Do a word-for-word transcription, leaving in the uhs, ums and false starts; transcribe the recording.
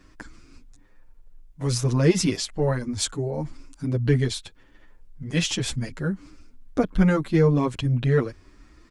was the laziest boy in the school and the biggest mischief maker, but Pinocchio loved him dearly.